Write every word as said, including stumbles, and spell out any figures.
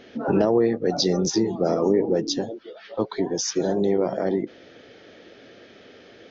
nawe bagenzi bawe bajya bakwibasira niba ari